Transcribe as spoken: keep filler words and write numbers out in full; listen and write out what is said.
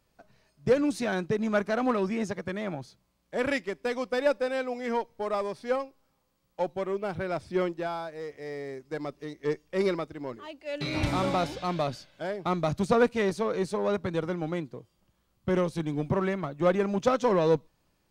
denunciante ni marcáramos la audiencia que tenemos. Enrique, ¿te gustaría tener un hijo por adopción o por una relación ya eh, eh, de, eh, eh, en el matrimonio? Ay, qué lindo. Ambas, ambas, ¿Eh? ambas. Tú sabes que eso, eso va a depender del momento, pero sin ningún problema. Yo haría el muchacho o lo adopto.